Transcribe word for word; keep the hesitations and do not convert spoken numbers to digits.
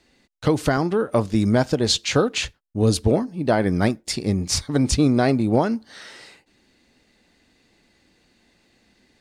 co-founder of the Methodist Church, was born. He died in, nineteen, in seventeen ninety-one.